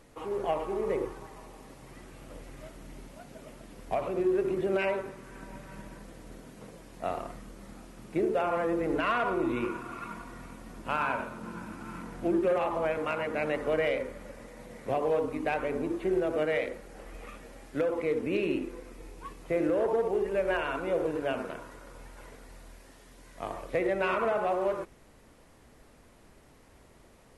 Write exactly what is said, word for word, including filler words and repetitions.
অসুবিধে অসুবিধা কিছু নাই। কিন্তু আমরা যদি না বুঝি আর উল্টো রকমের মানে টানে করে ভগবত গীতাকে বিচ্ছিন্ন করে লোককে দিই, সে লোকও বুঝলে না, আমিও বুঝলাম না। সেই জন্য আমরা ভগবত